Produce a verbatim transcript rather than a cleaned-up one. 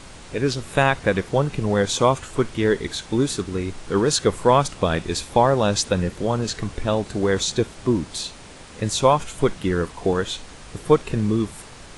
It is a fact that if one can wear soft footgear exclusively, the risk of frostbite is far less than if one is compelled to wear stiff boots. In soft footgear, of course, the foot can move